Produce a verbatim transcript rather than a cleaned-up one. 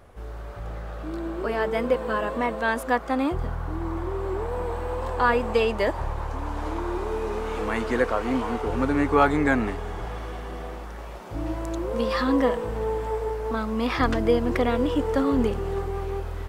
ඔයා දැන් දෙපාරක්ම ඇඩ්වාන්ස් ගත්තා නේද? ආයිත් දෙයිද? එමයි කියලා කවි මම කොහොමද මේක වාගින් ගන්නෙ? විහංග මම මේ හැමදේම කරන්න හිත හොඳින්.